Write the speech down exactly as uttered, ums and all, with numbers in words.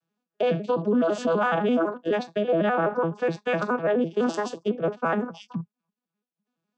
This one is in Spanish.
El populoso barrio las celebraba con festejos religiosos y profanos.